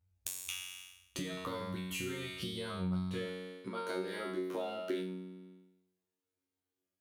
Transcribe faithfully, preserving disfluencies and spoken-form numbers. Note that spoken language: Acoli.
Tyen kom gicwe ki yamo matek ma kaleo bene pong piny.